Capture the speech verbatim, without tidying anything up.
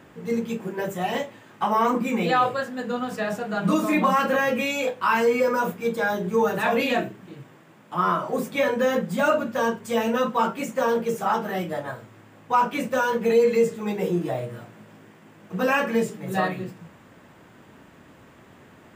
दिल की खुन्नस है, आवाम की नहीं, आपस में दोनों सियासतदान। दूसरी बात रह गई आई एम एफ की जो है सॉरी हाँ उसके अंदर जब तक चाइना पाकिस्तान के साथ रहेगा ना, पाकिस्तान ग्रे लिस्ट में नहीं जाएगा, ब्लैक लिस्ट में।